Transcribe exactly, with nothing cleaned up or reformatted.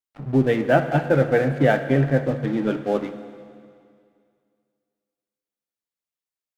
Budeidad hace referencia a aquel que ha conseguido el bodhi.